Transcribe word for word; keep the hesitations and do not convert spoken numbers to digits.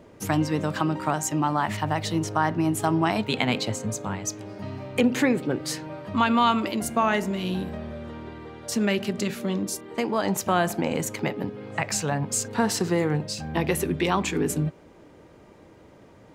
Friends with or come across in my life have actually inspired me in some way. The N H S inspires me. Improvement. My mum inspires me to make a difference. I think what inspires me is commitment. Excellence. Perseverance. I guess it would be altruism.